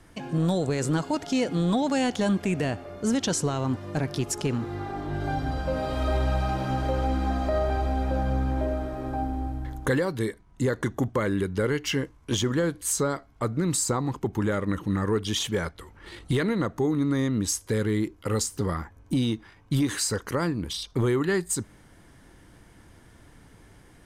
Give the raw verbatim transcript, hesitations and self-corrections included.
Новые знаходки, новая Атлантида с Вячеславом Ракицким. Каляды, як і купалле, дарэчы, з'яўляюцца адным з самых папулярных у народзе святаў. Яны напоўненыя містэрыяй раства, і іх сакральнасць выяўляецца